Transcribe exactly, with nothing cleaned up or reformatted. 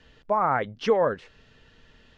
By George!